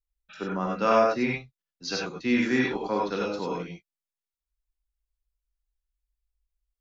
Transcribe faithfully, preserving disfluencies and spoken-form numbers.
fil-mandati eżekuttivi u kawtelatorji.